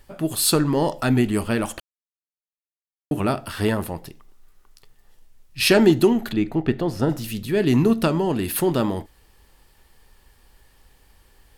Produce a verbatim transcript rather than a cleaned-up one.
pour seulement améliorer leur pratique, pour la réinventer. Jamais donc les compétences individuelles et notamment les fondamentaux